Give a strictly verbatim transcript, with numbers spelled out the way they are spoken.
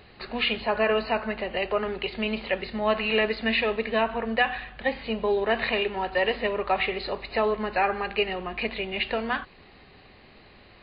გუშინ საგარეო საქმეთა და ეკონომიკის მინისტრების მოადგილეების მეშვეობით გააფორმდა, დღეს სიმბოლურად ხელი მოაწერეს ევროკავშირის ოფიციალურმა წარმომადგენელმა კეთრინ ეშტონმა.